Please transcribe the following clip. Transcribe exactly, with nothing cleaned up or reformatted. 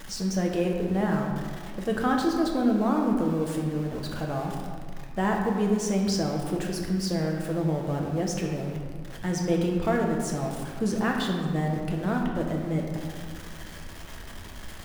since I gave them now, if the consciousness went along with the little finger when it was cut off, that would be the same self which was concerned for the whole body yesterday, as making part of itself, whose actions then cannot but admit